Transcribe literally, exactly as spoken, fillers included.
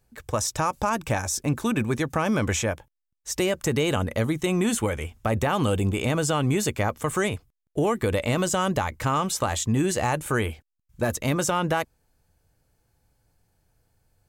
plus top podcasts included with your Prime membership. Stay up to date on everything newsworthy by downloading the Amazon Music app for free or go to amazon.com slash news ad free. That's Amazon dot com.